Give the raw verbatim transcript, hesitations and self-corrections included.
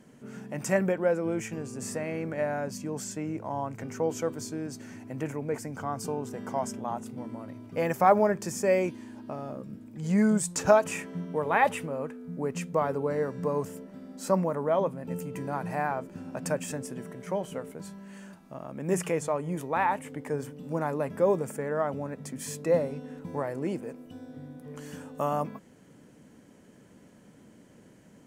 And ten bit resolution is the same as you'll see on control surfaces and digital mixing consoles that cost lots more money. And if I wanted to say um, use touch or latch mode, which by the way are both somewhat irrelevant if you do not have a touch sensitive control surface, um, in this case I'll use latch because when I let go of the fader I want it to stay where I leave it. Um,